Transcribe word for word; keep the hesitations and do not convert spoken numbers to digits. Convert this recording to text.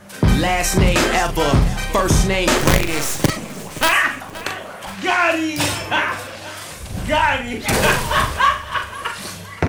Last name ever, first name greatest. Ha! Got him! Got him!